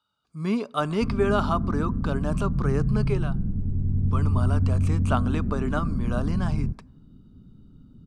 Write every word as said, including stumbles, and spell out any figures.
मी अनेक वेळा हा प्रयोग करण्याचा प्रयत्न केला, पण मला त्याचे चांगले परिणाम मिळाले नाहीत.